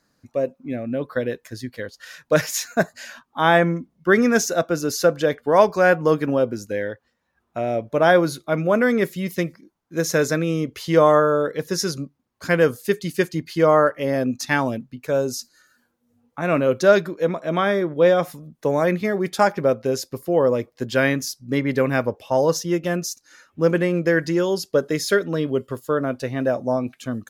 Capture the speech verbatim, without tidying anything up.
but you know, no credit because who cares? But I'm bringing this up as a subject. We're all glad Logan Webb is there. Uh, but I was, I'm wondering if you think this has any P R, if this is kind of fifty-fifty P R and talent, because I don't know, Doug, am, am I way off the line here? We've talked about this before, like the Giants maybe don't have a policy against limiting their deals, but they certainly would prefer not to hand out long-term